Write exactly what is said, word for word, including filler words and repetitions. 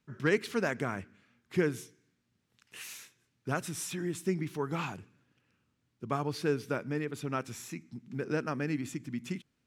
breaks for that guy because that's a serious thing before God. The Bible says that many of us are not to seek, let not many of you seek to be teachers.